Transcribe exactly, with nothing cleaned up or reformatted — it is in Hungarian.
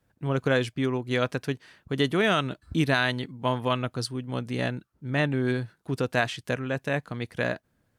molekuláris biológia, tehát hogy, hogy egy olyan irányban vannak az úgymond ilyen menő kutatási területek, amikre